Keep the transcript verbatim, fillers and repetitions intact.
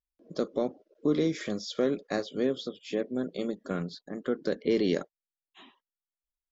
The population swelled as waves of German immigrants entered the area.